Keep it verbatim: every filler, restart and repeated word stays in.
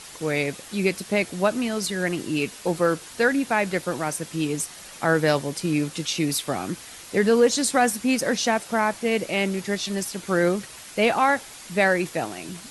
microwave. You get to pick what meals you're going to eat. Over thirty-five different recipes are available to you to choose from. Their delicious recipes are chef crafted and nutritionist approved. They are very filling.